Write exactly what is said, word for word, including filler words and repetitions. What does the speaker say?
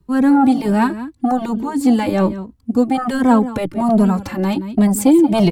वरम बिलोआ मुलुगु जिल्लायाव ग'बिन्दरावपेट मण्डलाव थानाय मोनसे बिलो।